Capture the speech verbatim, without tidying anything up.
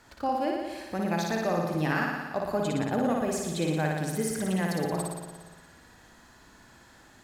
ponieważ tego dnia obchodzimy Europejski Dzień Walki z Dyskryminacją